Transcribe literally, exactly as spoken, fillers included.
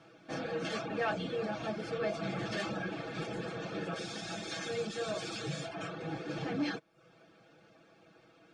比较低的话就是未成年人最好，所以就还没有。